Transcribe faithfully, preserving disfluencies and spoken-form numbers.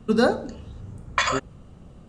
to the